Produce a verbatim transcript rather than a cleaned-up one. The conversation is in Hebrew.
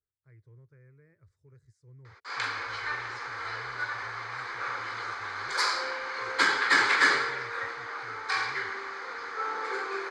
היתרונות האלה הפכו לחסרונות.